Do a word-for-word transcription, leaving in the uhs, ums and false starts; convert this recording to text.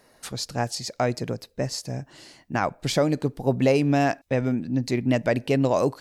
frustraties uiten door te pesten. Nou, persoonlijke problemen. We hebben natuurlijk net bij de kinderen ook